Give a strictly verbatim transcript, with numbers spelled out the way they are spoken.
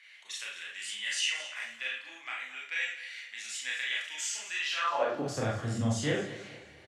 Au stade de la désignation, Anne Hidalgo, Marine Le Pen, mais aussi Nathalie Arthaud sont déjà en la course à la présidentielle.